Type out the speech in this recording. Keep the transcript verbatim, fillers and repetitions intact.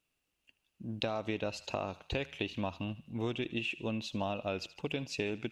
Da wir das tagtäglich machen, würde ich uns mal als potenziell